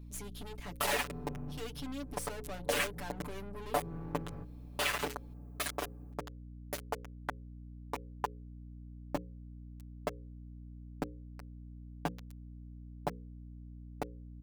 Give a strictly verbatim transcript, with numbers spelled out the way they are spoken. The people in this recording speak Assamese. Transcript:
যিখিনি থাকে সেইখিনিয়ে পিছৰ পৰ্যায়ৰ কাম কৰিম বুলি